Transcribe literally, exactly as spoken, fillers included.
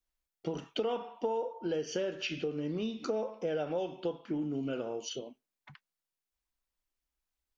Purtroppo l'esercito nemico era molto più numeroso.